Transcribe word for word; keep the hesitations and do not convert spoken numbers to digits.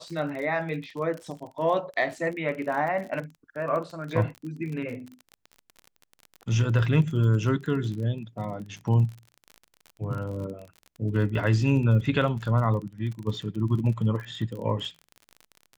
أرسنال هيعمل شوية صفقات أسامي يا جدعان، أنا مش متخيل أرسنال جايب صح. الفلوس دي منين. ج- داخلين في جوكرز باين بتاع لشبون و وجايب عايزين في كلام كمان على رودريجو، بس رودريجو ده ممكن يروح السيتي او ارسنال.